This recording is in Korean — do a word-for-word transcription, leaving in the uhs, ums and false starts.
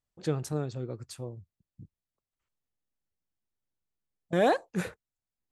먹지 않잖아요, 저희가. 그쵸? 에?